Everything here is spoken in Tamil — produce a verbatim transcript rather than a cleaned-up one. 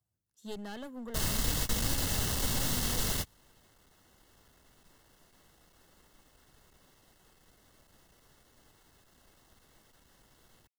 என்னால உங்களை